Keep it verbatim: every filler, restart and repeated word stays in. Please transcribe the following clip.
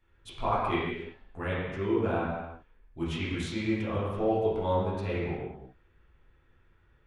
his pocket, Grant drew a map, which he proceeded to unfold upon the table.